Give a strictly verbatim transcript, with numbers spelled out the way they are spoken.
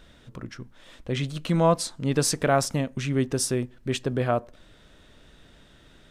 Doporučuji. Takže díky moc, mějte se krásně, užívejte si, běžte běhat.